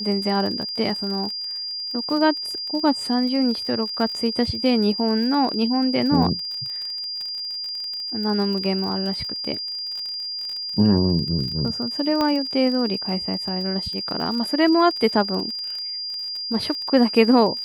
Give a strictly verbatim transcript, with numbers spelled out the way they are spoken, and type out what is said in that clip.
全然あるんだって。その、ろくがつ、ごがつさんじゅうにちとろくがつついたちで日本の、日本でのナノ無限もあるらしくて。うんうんうんうん。そうそう、それは予定通り開催されるらしいから、まあそれもあって多分、まあショックだけど、